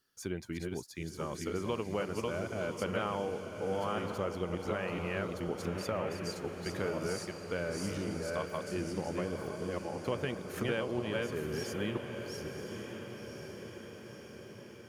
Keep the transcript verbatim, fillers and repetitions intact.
into esports teams now, so there's a lot of awareness there. Uh, but now all these guys are going to be playing yeah, esports themselves because their usual stuff is not available. So I think for their audiences,